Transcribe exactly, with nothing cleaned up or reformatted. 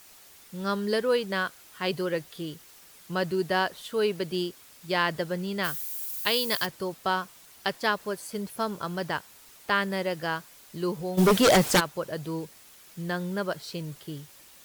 ꯉꯝꯂꯔꯣꯏꯅ ꯍꯥꯏꯗꯣꯔꯛꯈꯤ, ꯃꯗꯨꯗ ꯁꯣꯏꯕꯗꯤ ꯌꯥꯗꯕꯅꯤꯅ ꯑꯩꯅ ꯑꯇꯣꯞꯄ ꯑꯆꯥꯄꯣꯠ ꯁꯤꯟꯐꯝ ꯑꯃꯗ ꯇꯥꯟꯅꯔꯒ ꯂꯨꯍꯣꯡꯕꯒꯤ ꯑꯆꯥꯄꯣꯠ ꯑꯗꯨ ꯅꯪꯅꯕ ꯁꯤꯟꯈꯤ꯫